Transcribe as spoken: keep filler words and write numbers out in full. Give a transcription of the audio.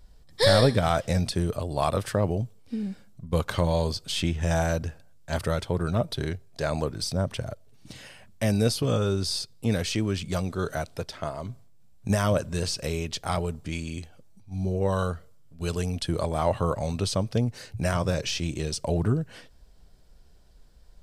Kylie got into a lot of trouble mm. because she had, after I told her not to, downloaded Snapchat. And this was, you know, she was younger at the time. Now at this age, I would be more willing to allow her onto something now that she is older.